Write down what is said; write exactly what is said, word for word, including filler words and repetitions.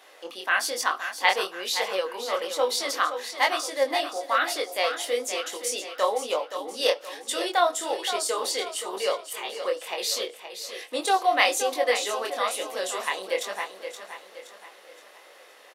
因批发市场、台北鱼市还有公有零售市场，台北市的内湖花市在春节除夕都有营业，初一到初五是休市，初六才会开市。民众购买新车的时候会挑选特殊含义的车牌。